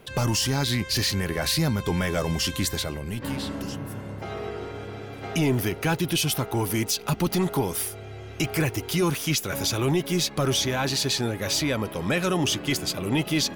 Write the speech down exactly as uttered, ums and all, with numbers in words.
παρουσιάζει σε συνεργασία με το Μέγαρο Μουσικής Θεσσαλονίκης η ενδεκάτη του Σωστακόβιτς από την ΚΟΘ. Η Κρατική Ορχήστρα Θεσσαλονίκης παρουσιάζει σε συνεργασία με το Μέγαρο Μουσικής Θεσσαλονίκης